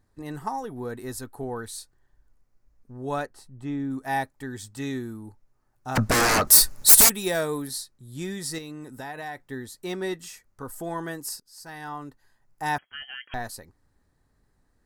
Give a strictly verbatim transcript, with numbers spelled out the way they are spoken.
in Hollywood is, of course, what do actors do about studios using that actor's image, performance, sound after passing?